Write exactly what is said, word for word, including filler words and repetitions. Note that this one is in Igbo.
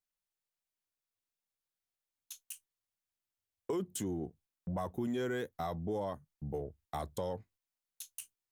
Otu gbakwunyere abụọ bụ atọ.